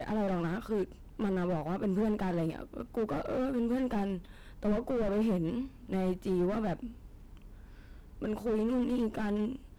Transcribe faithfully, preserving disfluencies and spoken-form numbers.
อะไรหรอกนะคือมันนะบอกว่าเป็นเพื่อนกันอะไรเงี้ยกูก็เออเป็นเพื่อนกันแต่ว่ากูไปเห็นในจีว่าแบบมันคุยนู่นนี่กัน